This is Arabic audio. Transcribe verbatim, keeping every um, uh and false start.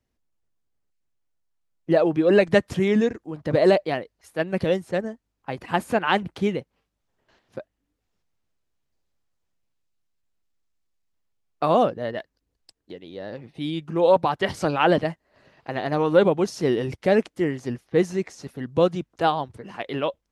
لا، وبيقول لك ده تريلر، وانت بقى يعني استنى كمان سنة هيتحسن عن كده. ف... اه لا لا، يعني في جلو اب هتحصل على ده. انا انا والله ببص الكاركترز الفيزيكس في البادي بتاعهم في الحقيقة،